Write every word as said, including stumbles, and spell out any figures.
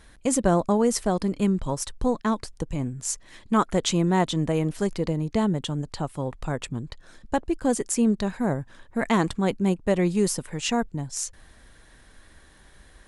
Isabel always felt an impulse to pull out the pins, not that she imagined they inflicted any damage on the tough old parchment, but because it seemed to her her aunt might make better use of her sharpness.